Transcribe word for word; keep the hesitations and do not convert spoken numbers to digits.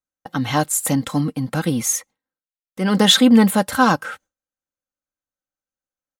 am Herzzentrum in Paris. Den unterschriebenen Vertrag